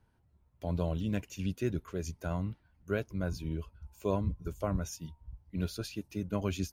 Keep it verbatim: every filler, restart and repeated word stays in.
Pendant l'inactivité de Crazy Town, Bret Mazur forme The Pharmacy, une société d'enregistrement.